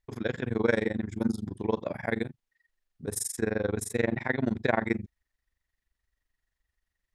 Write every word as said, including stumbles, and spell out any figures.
وفي الآخر هواية يعني مش بانزل بطولات أو حاجة، بس بس هي يعني حاجة ممتعة جدًا.